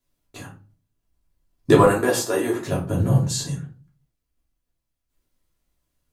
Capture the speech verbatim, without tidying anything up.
Det var den bästa julklappen någonsin.